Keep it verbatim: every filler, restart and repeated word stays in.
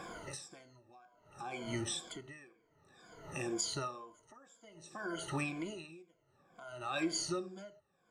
than what I used to do. And so first things first, we need an isometric